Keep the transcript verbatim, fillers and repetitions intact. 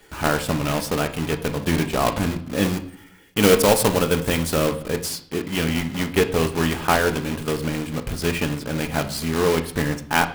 hire someone else that I can get that'll do the job. And, and you know, it's also one of them things of, it's, it, you know, you, you get those where you hire them into those management positions and they have zero experience at